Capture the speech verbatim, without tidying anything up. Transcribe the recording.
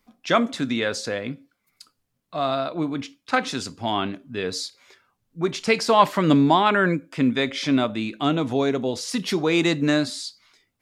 jump to the essay, uh, which touches upon this, which takes off from the modern conviction of the unavoidable situatedness